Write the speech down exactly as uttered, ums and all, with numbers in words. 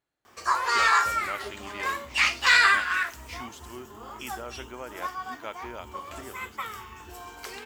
Наши неверующие чувствуют и даже говорят, как Иаков в древности.